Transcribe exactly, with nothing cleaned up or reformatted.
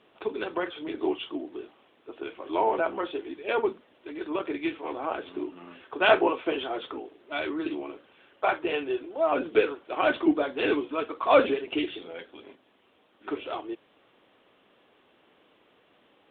cooking that breakfast for me to go to school with. I said, Lord have mercy, if you ever get lucky to get from the high school, because I want to finish high school. I really want to. Back then, well, it's better. The high school back then, it was like a college education. Exactly. Because I mean,